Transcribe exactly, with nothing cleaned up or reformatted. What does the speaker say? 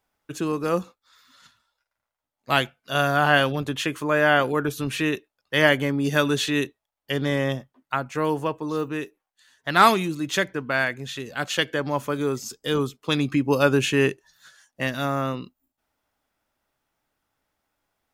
or two ago. Like, uh, I had went to Chick-fil-A, I ordered some shit. They had gave me hella shit. And then I drove up a little bit. And I don't usually check the bag and shit. I checked that motherfucker. It was, it was plenty people, other shit. And, um,